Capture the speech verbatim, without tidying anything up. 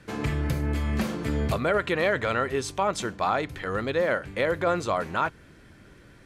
American Airgunner is sponsored by Pyramyd Air. Air guns are not